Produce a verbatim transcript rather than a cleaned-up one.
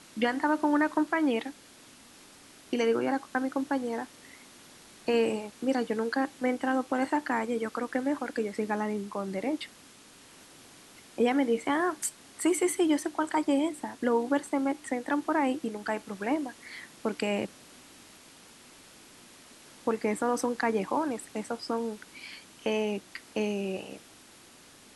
yo andaba con una compañera y le digo yo a, la- a mi compañera, eh, mira, yo nunca me he entrado por esa calle, yo creo que es mejor que yo siga la Rincón derecho. Ella me dice, ah, sí, sí, sí, yo sé cuál calle es esa. Los Uber se, met- se entran por ahí y nunca hay problema, porque, porque esos no son callejones, esos son eh, eh,